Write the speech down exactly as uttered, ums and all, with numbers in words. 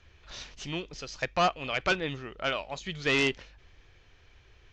Sinon, ce serait pas, on n'aurait pas le même jeu. Alors, ensuite, vous avez